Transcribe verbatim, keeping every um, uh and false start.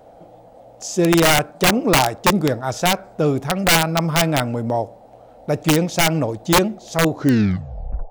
Syria chống lại chính quyền Assad từ tháng ba năm hai nghìn không trăm mười một đã chuyển sang nội chiến sau khi